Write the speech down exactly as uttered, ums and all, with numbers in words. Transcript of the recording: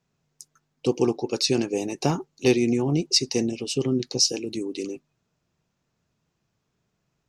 Dopo l'occupazione veneta, le riunioni si tennero solo nel castello di Udine.